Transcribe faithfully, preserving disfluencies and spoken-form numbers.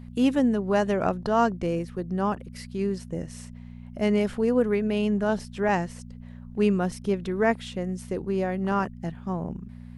Even the weather of dog days would not excuse this, and if we would remain thus dressed, we must give directions that we are not at home.